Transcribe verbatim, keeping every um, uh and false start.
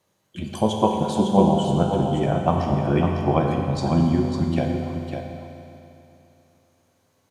Il transporta cependant son atelier à Argenteuil pour être dans un milieu plus calme.